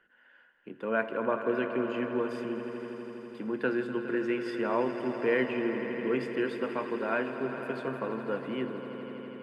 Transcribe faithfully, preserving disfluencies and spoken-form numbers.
Então é uma coisa que eu digo assim, que muitas vezes no presencial tu perde dois terços da faculdade com o professor falando da vida,